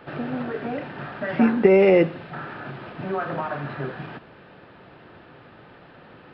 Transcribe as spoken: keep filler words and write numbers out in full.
She's dead. You are the bottom two.